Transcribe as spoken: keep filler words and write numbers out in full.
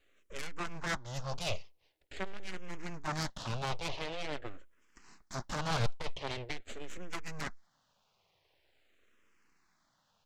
일본과 미국이 터무니없는 인도를 강하게 해외하고 북한을 압박하는 데 중심적인